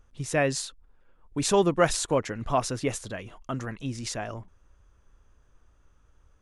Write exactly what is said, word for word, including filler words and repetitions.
He says, "We saw the Brest squadron pass us yesterday under an easy sail."